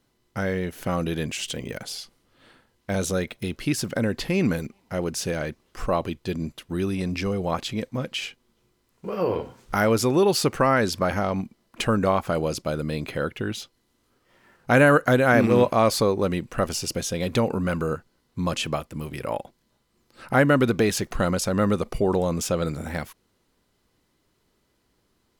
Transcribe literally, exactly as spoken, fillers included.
I found it interesting, yes. As like a piece of entertainment, I would say I probably didn't really enjoy watching it much. Whoa. I was a little surprised by how turned off I was by the main characters. I, I, I, I mm-hmm. will also, let me preface this by saying I don't remember much about the movie at all. I remember the basic premise. I remember the portal on the seven and a half.